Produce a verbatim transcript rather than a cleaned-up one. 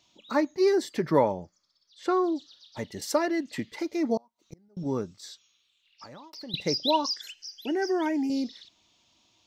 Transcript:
ideas to draw, so I decided to take a walk in the woods. I often take walks whenever I need